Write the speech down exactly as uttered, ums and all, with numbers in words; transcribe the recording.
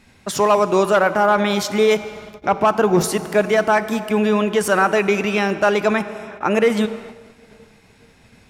सोलह दो हज़ार अठारह में इसलिए अपात्र घोषित कर दिया था कि क्योंकि उनके स्नातक डिग्री की अंक तालिका में अंग्रेजी